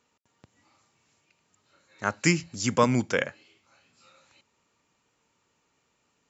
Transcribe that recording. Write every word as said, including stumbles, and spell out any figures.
а ты ебанутая